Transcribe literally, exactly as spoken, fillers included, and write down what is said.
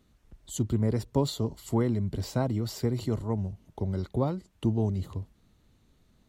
Su primer esposo fue el empresario Sergio Romo, con el cual tuvo un hijo.